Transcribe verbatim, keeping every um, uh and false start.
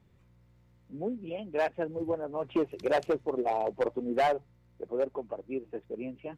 Muy bien, gracias, muy buenas noches. Gracias por la oportunidad de poder compartir esta experiencia.